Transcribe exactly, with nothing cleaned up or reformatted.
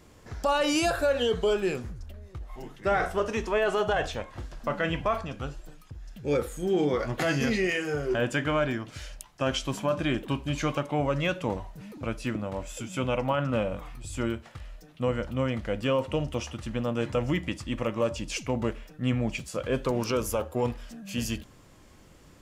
Поехали, блин! Фух, так, я... смотри, твоя задача. Пока не пахнет, да? Ой, фу. Ну, конечно. А я тебе говорил. Так что смотри, тут ничего такого нету противного. Все, все нормальное, все новенькое. Дело в том, то, что тебе надо это выпить и проглотить, чтобы не мучиться. Это уже закон физики.